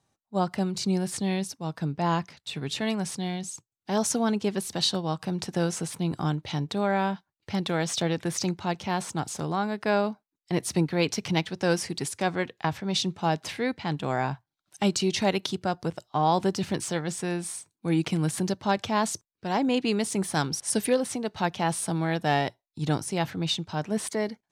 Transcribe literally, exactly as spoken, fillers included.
Welcome to new listeners. Welcome back to returning listeners. I also want to give a special welcome to those listening on Pandora. Pandora started listing podcasts not so long ago, and it's been great to connect with those who discovered Affirmation Pod through Pandora. I do try to keep up with all the different services where you can listen to podcasts, but I may be missing some. So if you're listening to podcasts somewhere that you don't see Affirmation Pod listed,